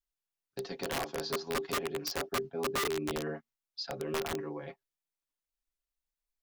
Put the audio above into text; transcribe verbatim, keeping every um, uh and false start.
The ticket office is located in separate building near Southern Underway.